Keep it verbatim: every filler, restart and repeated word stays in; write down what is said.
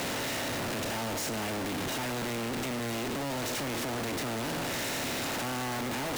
that Alex and I will be piloting in the O L S twenty-four Daytona. Um, Alex